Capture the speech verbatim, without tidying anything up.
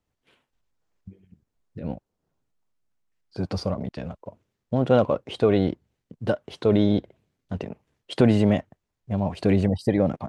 でも、ずっと空見て、なんか、本当になんか一人、だ、一人、なんていうの、独り占め、山を独り占めしてるような感